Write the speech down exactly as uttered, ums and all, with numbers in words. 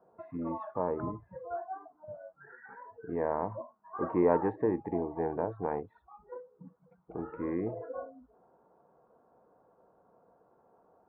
She's five. Yeah. Okay, I adjusted the three of them. That's nice. Okay.